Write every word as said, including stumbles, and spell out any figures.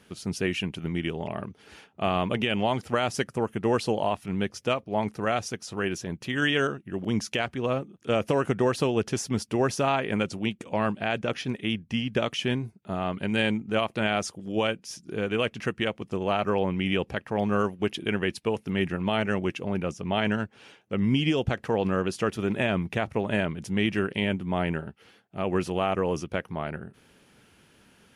sensation to the medial arm. Um, again, long thoracic, thoracodorsal often mixed up. Long thoracic, serratus anterior, your wing scapula, uh, thoracodorsal, latissimus dorsi, and that's weak arm adduction, adduction. Um, and then they often ask what, uh, they like to trip you up with the lateral and medial pectoral nerve, which innervates both the major and minor, which only does the minor. The medial pectoral nerve, it starts with an M, capital M. It's major and minor, uh, whereas the lateral is a pec minor.